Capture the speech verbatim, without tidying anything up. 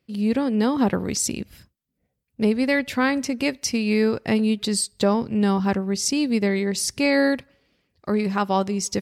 you don't know how to receive. Maybe they're trying to give to you and you just don't know how to receive. Either you're scared or you have all these